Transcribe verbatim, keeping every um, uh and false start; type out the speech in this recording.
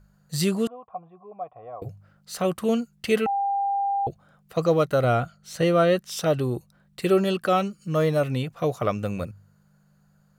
जिगुजौ थामजिगु मायथाइयाव सावथुन थिरुनेलवेलियाव भागवतरआ शैवाइत साधु थिरुनीलकांत नयनारनि फाव खालामदोंमोन।